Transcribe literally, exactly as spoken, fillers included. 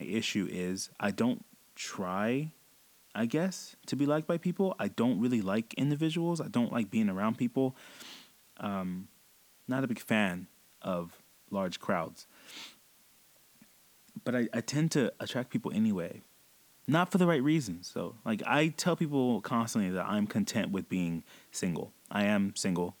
issue is I don't try, I guess, to be liked by people. I don't really like individuals. I don't like being around people. Um, not a big fan of large crowds. But I, I tend to attract people anyway. Not for the right reasons. So, like, I tell people constantly that I'm content with being single. I am single.